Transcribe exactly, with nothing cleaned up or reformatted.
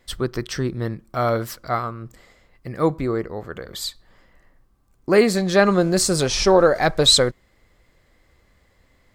with the treatment of um, an opioid overdose. Ladies and gentlemen, this is a shorter episode.